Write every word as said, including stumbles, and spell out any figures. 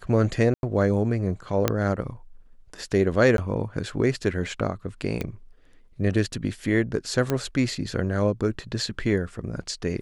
Montana, Wyoming, and Colorado. The state of Idaho has wasted her stock of game, and it is to be feared that several species are now about to disappear from that state.